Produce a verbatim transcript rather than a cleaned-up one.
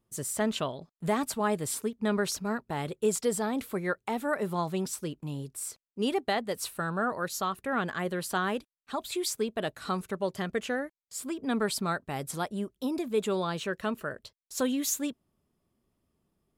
is essential. That's why the Sleep Number Smart Bed is designed for your ever-evolving sleep needs. Need a bed that's firmer or softer on either side? Helps you sleep at a comfortable temperature? Sleep Number Smart Beds let you individualize your comfort, so you sleep